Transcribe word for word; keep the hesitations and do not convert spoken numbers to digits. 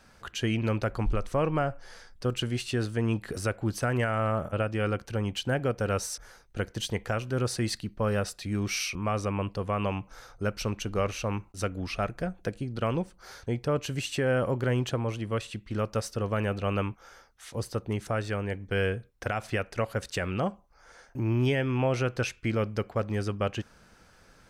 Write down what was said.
czy inną taką platformę, to oczywiście jest wynik zakłócania radioelektronicznego. Teraz praktycznie każdy rosyjski pojazd już ma zamontowaną lepszą czy gorszą zagłuszarkę takich dronów. No i to oczywiście ogranicza możliwości pilota sterowania dronem. W ostatniej fazie on jakby trafia trochę w ciemno. Nie może też pilot dokładnie zobaczyć,